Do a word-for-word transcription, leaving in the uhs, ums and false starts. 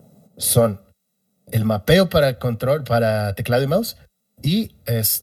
son el mapeo para control, para teclado y mouse, y es